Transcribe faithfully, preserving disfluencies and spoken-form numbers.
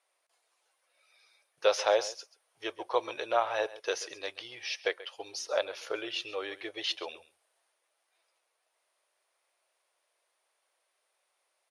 Das heißt, wir bekommen innerhalb des Energiespektrums eine völlig neue Gewichtung.